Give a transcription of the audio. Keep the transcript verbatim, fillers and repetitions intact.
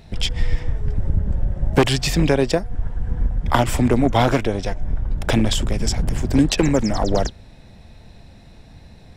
በድርጅትም ደረጃ አልፎም ደግሞ በሀገር ደረጃ ከነሱ ጋር የተሳተፉትን ጭምር ነው አዋርድ